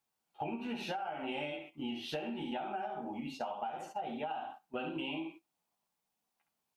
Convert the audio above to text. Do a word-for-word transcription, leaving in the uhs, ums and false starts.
同治十二年以审理杨乃武与小白菜一案闻名。